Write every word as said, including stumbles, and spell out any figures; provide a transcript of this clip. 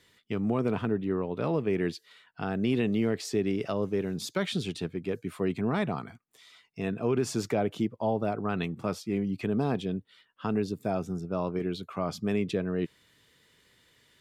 you know, more than one hundred year old elevators uh, need a New York City elevator inspection certificate before you can ride on it. And Otis has got to keep all that running. Plus, you know, you can imagine hundreds of thousands of elevators across many generations.